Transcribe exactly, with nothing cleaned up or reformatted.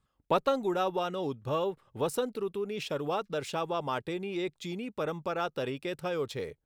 પતંગ ઉડાવવાનો ઉદ્ભવ વસંતઋતુની શરૂઆત દર્શાવવા માટેની એક ચીની પરંપરા તરીકે થયો છે.